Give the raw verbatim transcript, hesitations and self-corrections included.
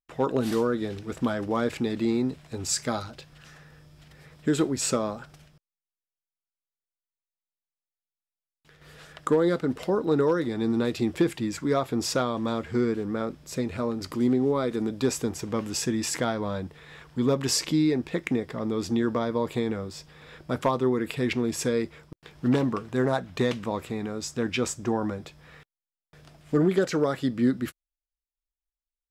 Portland, Oregon with my wife Nadine and Scott. Here's what we saw. Growing up in Portland, Oregon in the nineteen fifties, we often saw Mount Hood and Mount Saint Helens gleaming white in the distance above the city's skyline. We loved to ski and picnic on those nearby volcanoes. My father would occasionally say, "Remember, they're not dead volcanoes, they're just dormant." When we got to Rocky Butte before